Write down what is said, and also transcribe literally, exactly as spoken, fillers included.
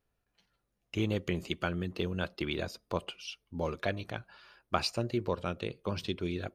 Tiene principalmente una actividad post-volcánica bastante importante, constituida